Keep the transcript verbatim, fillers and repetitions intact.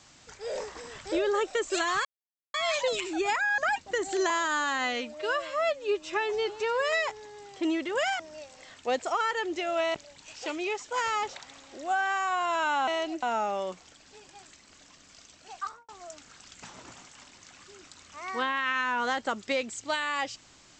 You like the slide? Yeah, I like the slide. Go ahead, you trying to do it? Can you do it? What's Autumn doing? Show me your splash. Wow. Oh. Wow, that's a big splash.